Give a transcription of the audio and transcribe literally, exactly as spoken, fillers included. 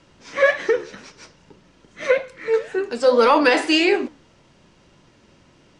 It's a little messy.